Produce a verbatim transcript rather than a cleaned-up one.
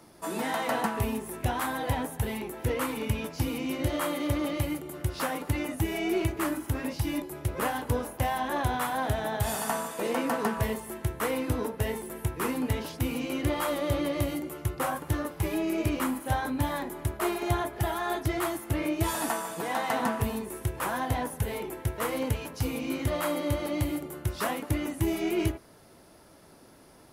Mi-ai aprins calea spre fericire și-ai trezit în sfârșit dragostea. Te iubesc, te iubesc în neștire, toată ființa mea te atrage spre ea. Mi-ai aprins calea spre fericire și-ai trezit.